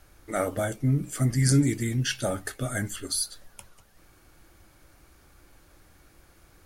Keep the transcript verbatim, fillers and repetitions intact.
Arbeiten von diesen Ideen stark beeinflusst.